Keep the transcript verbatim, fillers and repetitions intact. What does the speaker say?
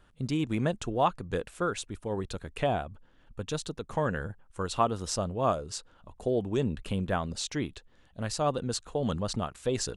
Indeed, we meant to walk a bit first before we took a cab, but just at the corner, for as hot as the sun was, a cold wind came down the street, and I saw that Miss Coleman must not face it